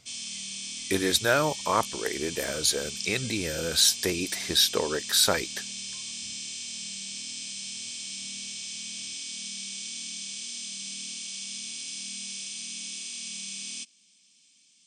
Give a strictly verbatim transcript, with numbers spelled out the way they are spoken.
It is now operated as an Indiana State Historic Site.